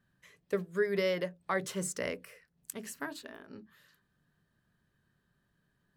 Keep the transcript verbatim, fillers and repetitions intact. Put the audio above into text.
the rooted artistic expression.